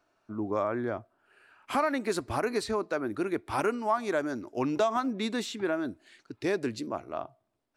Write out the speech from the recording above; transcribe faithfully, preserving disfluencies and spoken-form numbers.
누가 알랴? 하나님께서 바르게 세웠다면, 그렇게 바른 왕이라면, 온당한 리더십이라면 그 대들지 말라.